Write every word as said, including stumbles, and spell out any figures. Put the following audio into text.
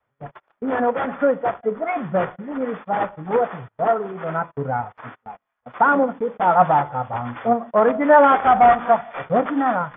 Vienogan šuļkasti grib, bet viņi visu laiku ļoti zelību naturāli. Tā mums ir tā labākā banka. Un oriģinālākā banka. Oriģinālā.